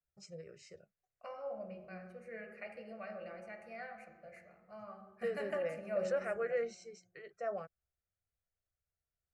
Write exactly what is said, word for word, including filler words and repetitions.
弃那个游戏了。哦，我明白，就是还可以跟网友聊一下天啊什么的，是吧？哦，对对对，挺有有时候还会意思的。认识在网